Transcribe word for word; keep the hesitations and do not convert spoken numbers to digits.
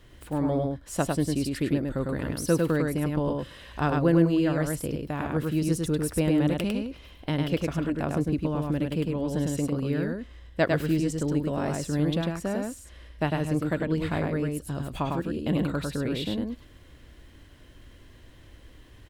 formal substance use treatment programs. So, for example, uh, when we are a state that refuses to expand Medicaid and kicks one hundred thousand people off Medicaid rolls in a single year, that refuses to legalize syringe access, that has incredibly high rates of poverty and incarceration,